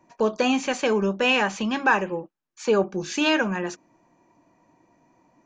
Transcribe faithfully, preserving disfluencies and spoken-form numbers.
potencias europeas, sin embargo, se opusieron a las